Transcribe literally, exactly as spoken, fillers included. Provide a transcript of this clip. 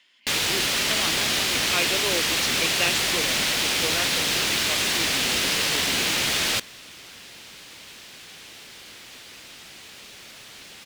Bu tamamen hani faydalı olduğu için egzersiz olarak, sporu olarak da tavsiye ediyorum.